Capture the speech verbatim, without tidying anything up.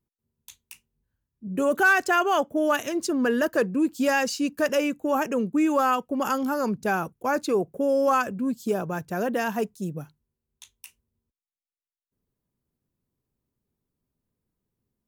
Doka ta ba kowa ‘yancin mallakar dukiya shi kaɗai ko haɗin gwiwa, kuma an haramta ƙwacewa kowa dukiya ba tare da haƙƙi ba.